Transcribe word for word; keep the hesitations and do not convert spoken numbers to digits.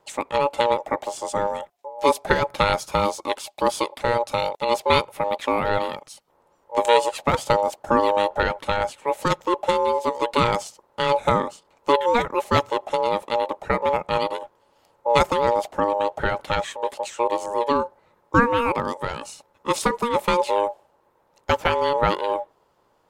for entertainment purposes only. This podcast has explicit content and is meant for a mature audience. The views expressed on this poorly made podcast reflect the opinions of the guest and host. They do not reflect the opinion of any department or entity. Nothing on this poorly made podcast should be construed as legal or moral advice. If something offends you, I kindly invite you